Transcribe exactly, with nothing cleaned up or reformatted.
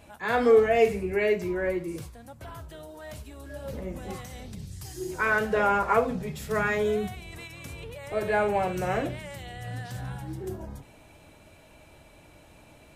I'm ready, ready, ready. And uh, I will be trying other one now.